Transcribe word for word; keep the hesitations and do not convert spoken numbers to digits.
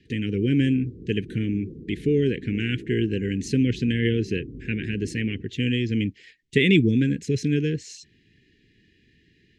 and other women that have come before, that come after, that are in similar scenarios, that haven't had the same opportunities. I mean, to any woman that's listening to this,